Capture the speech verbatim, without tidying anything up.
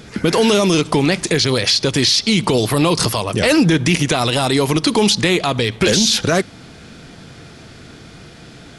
Met onder andere Connect S O S, dat is e-call voor noodgevallen. Ja. En de digitale radio van de toekomst, D A B plus. En? Rijk...